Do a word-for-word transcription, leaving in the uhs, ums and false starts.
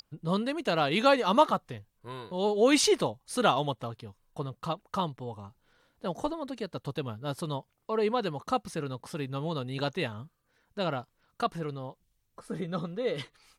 飲んでみたら意外に甘かってん、うん、お美味しいとすら思ったわけよ、このか漢方が。でも子供の時やったらとてもや。だからその俺今でもカプセルの薬飲むの苦手やん。だからカプセルの薬飲んで